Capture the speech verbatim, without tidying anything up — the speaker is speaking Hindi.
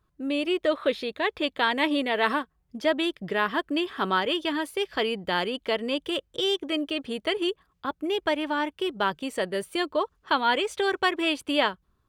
मेरी तो खुशी का ठिकाना ही न रहा जब एक ग्राहक ने हमारे यहाँ से खरीदारी करने के एक दिन के भीतर ही अपने परिवार के बाकी सदस्यों को हमारे स्टोर पर भेज दिया।